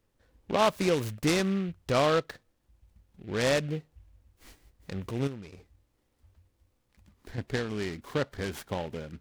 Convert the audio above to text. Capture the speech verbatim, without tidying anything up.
Law feels dim, dark, red, and gloomy. Apparently a crip has called in.